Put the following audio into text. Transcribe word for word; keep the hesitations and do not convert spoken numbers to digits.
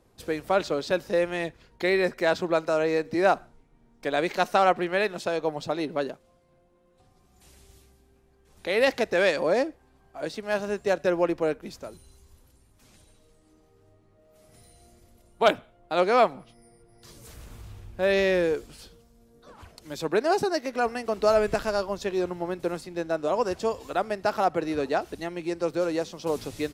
Spain falso, es el C M Keirez que ha suplantado la identidad. Que la habéis cazado a la primera y no sabe cómo salir, vaya. Keirez, que te veo, ¿eh? A ver si me vas a hacer tirarte el boli por el cristal. Bueno, a lo que vamos. Eh, me sorprende bastante que Cloud nine, con toda la ventaja que ha conseguido en un momento, no esté intentando algo. De hecho, gran ventaja la ha perdido ya. Tenía mil quinientos de oro y ya son solo ochocientos.